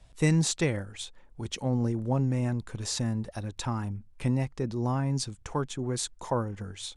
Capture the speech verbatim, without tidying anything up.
Thin stairs, which only one man could ascend at a time, connected lines of tortuous corridors.